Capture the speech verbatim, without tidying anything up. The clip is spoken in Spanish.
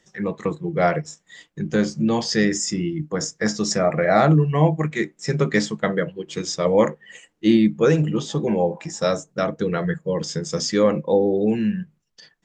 en otros lugares. Entonces, no sé si pues esto sea real o no, porque siento que eso cambia mucho el sabor y puede incluso como quizás darte una mejor sensación o un